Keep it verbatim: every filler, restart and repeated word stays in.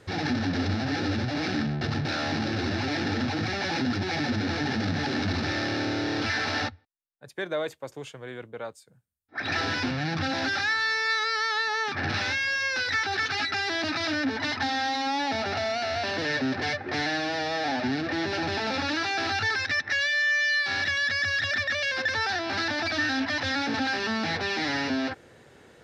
А теперь давайте послушаем реверберацию.